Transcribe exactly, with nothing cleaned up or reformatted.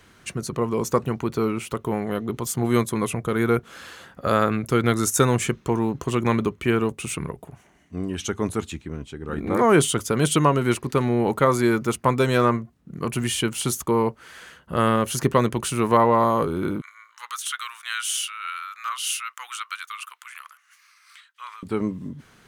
Co prawda ostatnią płytę, już taką jakby podsumowującą naszą karierę, to jednak ze sceną się pożegnamy dopiero w przyszłym roku. Jeszcze koncerciki będziecie grali, tak? No jeszcze chcemy. Jeszcze mamy, wiesz, ku temu okazję. Też pandemia nam oczywiście wszystko, wszystkie plany pokrzyżowała, wobec czego również nasz pogrzeb będzie troszkę opóźniony. No, ten